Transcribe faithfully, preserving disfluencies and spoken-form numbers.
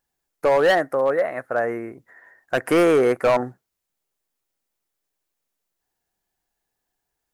Todo bien, todo bien, Efraín. Aquí con